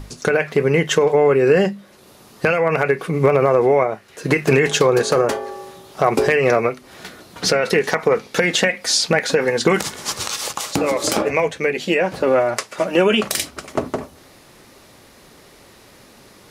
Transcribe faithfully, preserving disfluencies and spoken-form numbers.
Got active and neutral already there. The other one I had to run another wire to get the neutral on this other um, heating element. So I did a couple of pre-checks, make sure everything is good. So I'll set the multimeter here to uh, continuity.